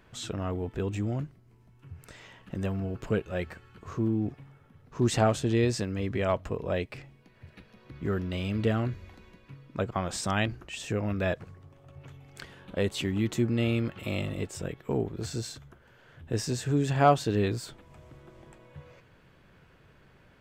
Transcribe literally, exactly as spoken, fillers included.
So now I will build you one. And then we'll put like who whose house it is, and maybe I'll put like your name down, like on a sign, showing that it's your YouTube name, and it's like, oh, this is this is whose house it is.